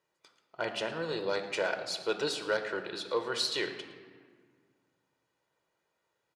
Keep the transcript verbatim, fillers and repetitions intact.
I generally like jazz, but this record is oversteered.